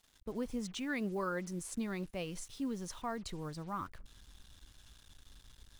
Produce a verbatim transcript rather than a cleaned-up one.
but with his jeering words and sneering face, he was as hard to her as a rock.